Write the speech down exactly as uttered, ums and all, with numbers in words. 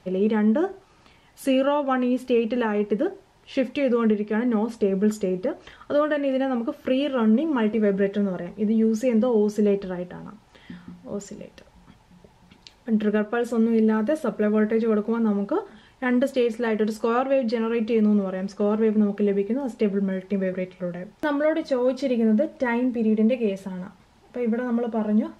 ഈ രണ്ട് zero one ഈ സ്റ്റേറ്റിലായിട്ട് ഇത് ഷിഫ്റ്റ് ചെയ്തുകൊണ്ടിരിക്കുകയാണ്, നോ സ്റ്റേബിൾ സ്റ്റേറ്റ്. അതുകൊണ്ട് തന്നെ ഇതിനെ നമുക്ക് ഫ്രീ റണ്ണിങ് മൾട്ടി വൈബ്രേറ്റർ എന്ന് പറയാം. ഇത് യൂസ് ചെയ്യുന്നത് ഓസിലേറ്റർ ആയിട്ടാണ്. ഓസിലേറ്റർ ട്രിഗർ പൾസ് ഒന്നും ഇല്ലാതെ സപ്ലൈ വോൾട്ടേജ് കൊടുക്കുമ്പോൾ നമുക്ക് രണ്ട് സ്റ്റേറ്റ്സിലായിട്ട് ഒരു സ്ക്വയർ വേവ് ജനറേറ്റ് ചെയ്യുന്നു എന്ന് പറയാം. സ്ക്വയർ വേവ് നമുക്ക് ലഭിക്കുന്നു സ്റ്റേബിൾ മൾട്ടി വൈബ്രേറ്ററിലൂടെ. നമ്മളോട് ചോദിച്ചിരിക്കുന്നത് ടൈം പീരീഡിന്റെ കേസാണ്. അപ്പോൾ ഇവിടെ നമ്മൾ പറഞ്ഞു